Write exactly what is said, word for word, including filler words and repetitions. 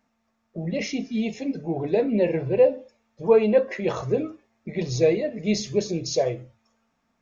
Ulac-it yifen deg uglam n rrebrab d wayen akk yexdem deg Lezzayer deg yiseggasen n tesɛin.